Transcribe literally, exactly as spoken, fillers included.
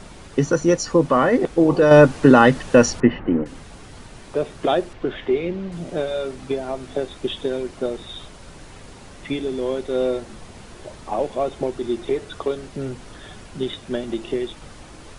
Ist das jetzt vorbei oder bleibt das bestehen? Das bleibt bestehen. Wir haben festgestellt, dass viele Leute auch aus Mobilitätsgründen nicht mehr in die Kirche